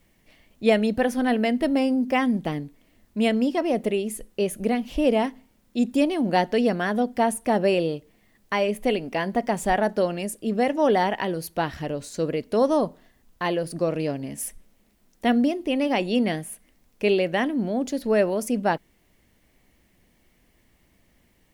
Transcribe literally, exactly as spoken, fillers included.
Y a mí personalmente me encantan. Mi amiga Beatriz es granjera y tiene un gato llamado Cascabel. A este le encanta cazar ratones y ver volar a los pájaros, sobre todo a los gorriones. También tiene gallinas, que le dan muchos huevos y vacas.